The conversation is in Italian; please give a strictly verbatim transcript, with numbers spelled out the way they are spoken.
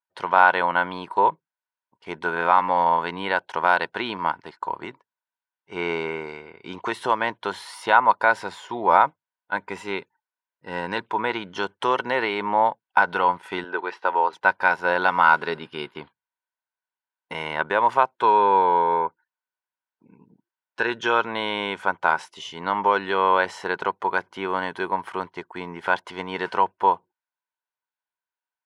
trovare un amico che dovevamo venire a trovare prima del Covid, e in questo momento siamo a casa sua, anche se eh, nel pomeriggio torneremo a Dronfield, questa volta a casa della madre di Katie. E abbiamo fatto tre giorni fantastici. Non voglio essere troppo cattivo nei tuoi confronti e quindi farti venire troppo